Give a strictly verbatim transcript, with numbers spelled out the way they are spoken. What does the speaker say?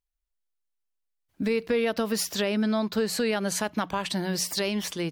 Vi börjar då vid strömmen och tog så gärna sättna parsten över strömslit